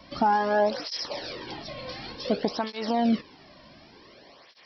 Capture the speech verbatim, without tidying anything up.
Class. But for some reason